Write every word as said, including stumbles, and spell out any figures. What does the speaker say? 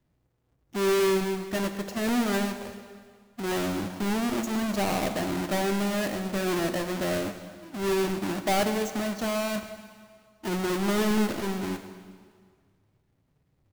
I'm going to pretend like my brain is my job and I'm going there and doing it every day. And my body is my job, and my mind and